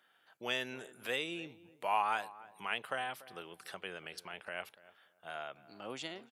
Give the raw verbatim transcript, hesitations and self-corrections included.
When they bought Minecraft, the, the company that makes Minecraft, um, Mojang?